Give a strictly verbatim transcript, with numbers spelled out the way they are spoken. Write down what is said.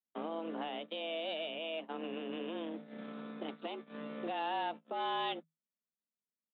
Om Bhajeham. Next line. Gapan.